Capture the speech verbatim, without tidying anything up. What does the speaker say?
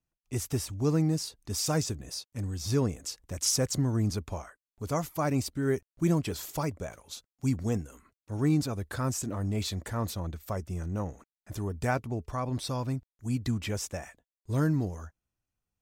It's this willingness, decisiveness, and resilience that sets Marines apart. With our fighting spirit, we don't just fight battles, we win them. Marines are the constant our nation counts on to fight the unknown. And through adaptable problem solving, we do just that. Learn more